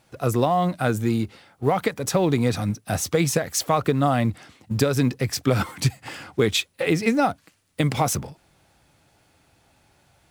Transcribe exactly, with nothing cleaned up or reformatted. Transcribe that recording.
as long as the rocket that's holding it on a SpaceX Falcon nine doesn't explode, which is, is not impossible.